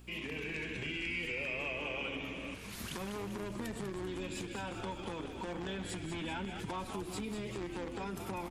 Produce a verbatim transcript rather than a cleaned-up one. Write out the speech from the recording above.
Domnul profesor universitar doctor Cornel Sigmilian va susține importanța